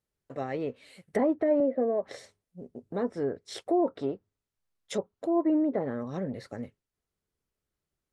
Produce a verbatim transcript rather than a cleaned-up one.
場合、大体その、まず飛行機、直行便みたいなのがあるんですかね。